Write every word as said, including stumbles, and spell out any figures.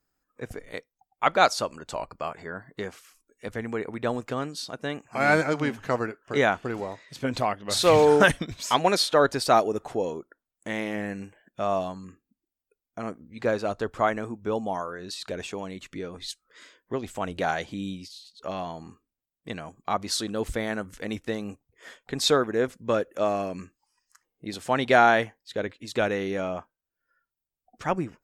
If it, I've got something to talk about here. If if anybody, are we done with guns? I think. I, I think we've covered it pretty, yeah. pretty well. It's been talked about. So I'm going to start this out with a quote, and um, I don't. You guys out there probably know who Bill Maher is. He's got a show on H B O. He's a really funny guy. He's um, you know, obviously no fan of anything conservative, but um, he's a funny guy. He's got a he's got a uh, probably